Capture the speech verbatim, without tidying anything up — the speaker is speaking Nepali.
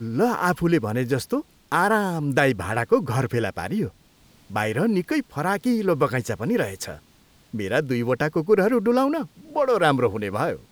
ल आफूले भने जस्तो आरामदायी भाडाको घर फेला पारियो। बाहिर निकै फराकिलो बगैँचा पनि रहेछ। मेरा दुईवटा कुकुरहरू डुलाउन बडो राम्रो हुने भयो।